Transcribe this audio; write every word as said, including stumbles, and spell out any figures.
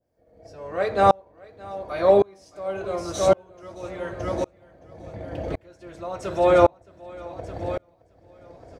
So right now, right now, I always started on the slow dribble here, dribble here, dribble here, because there's lots of oil, lots of oil, lots of oil, lots of oil.